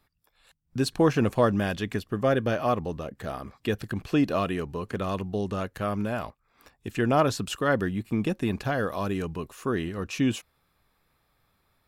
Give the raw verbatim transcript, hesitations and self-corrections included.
This portion of Hard Magic is provided by Audible dot com. Get the complete audiobook at Audible dot com now. If you're not a subscriber, you can get the entire audiobook free or choose